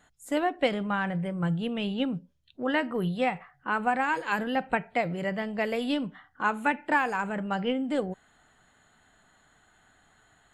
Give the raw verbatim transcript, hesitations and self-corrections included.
சிவபெருமானது மகிமையும் உலகுய்ய அவரால் அருளப்பட்ட விரதங்களையும் அவ்வற்றால் அவர் மகிழ்ந்து